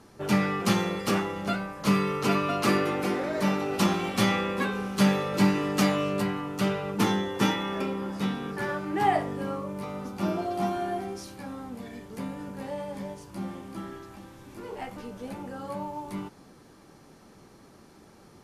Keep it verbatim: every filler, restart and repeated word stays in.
Bingo.